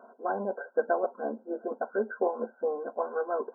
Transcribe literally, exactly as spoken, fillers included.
Linux development using a virtual machine or remote